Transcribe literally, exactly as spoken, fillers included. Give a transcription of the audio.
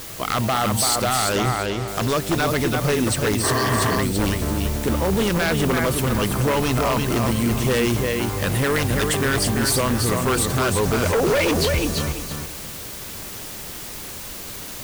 I'm Bob Stye. I'm lucky enough I get to play these great songs every week. Can only imagine what it must have been like growing up in the U K and hearing and experiencing these songs for the first time over there. Oh, wait, wait!